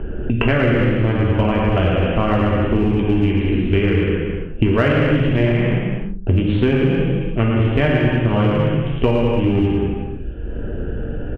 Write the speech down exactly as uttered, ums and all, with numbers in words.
Carrying twenty-five like far before the audience there. He raised his hand, and his servant, on the scanning side, stopped the audience.